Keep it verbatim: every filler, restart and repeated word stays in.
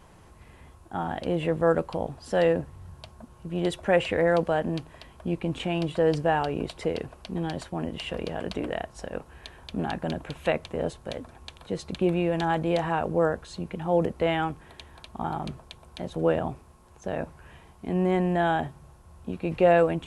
uh, is your vertical. So if you just press your arrow button, you can change those values too. And I just wanted to show you how to do that. So I'm not going to perfect this, but just to give you an idea how it works, you can hold it down um, as well. So, and then uh, you could go and